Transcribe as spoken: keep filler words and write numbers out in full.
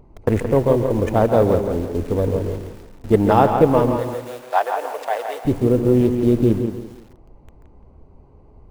फरिश्तों का उनको मुशाहिदा हुआ था एक बार। जिन्नात के मामले में गालिबन मुशाहिदे की सूरत हुई इसलिए कि